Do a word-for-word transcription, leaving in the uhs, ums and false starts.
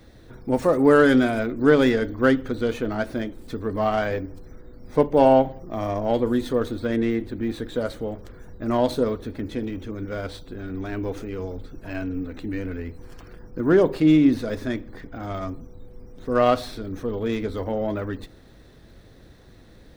Well, for, we're in a really a great position, I think, to provide football, uh, all the resources they need to be successful, and also to continue to invest in Lambeau Field and the community. The real keys, I think, uh, for us and for the league as a whole and every team